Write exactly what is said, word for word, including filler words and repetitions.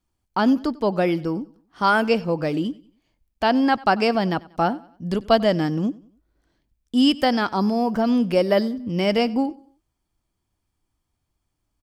ಅಂತು ಪೊಗಳ್ದು ಹಾಗೆ ಹೊಗಳಿ ತನ್ನ ಪಗೆವನಪ್ಪ ದ್ರುಪದನನು ಈತನ ಅಮೋಘಂ ಗೆಲಲ್ ನೆರೆಗು